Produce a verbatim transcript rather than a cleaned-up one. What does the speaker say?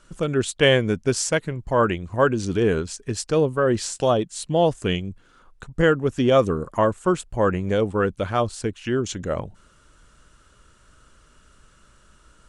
Understand that this second parting, hard as it is, is still a very slight, small thing compared with the other, our first parting over at the house six years ago.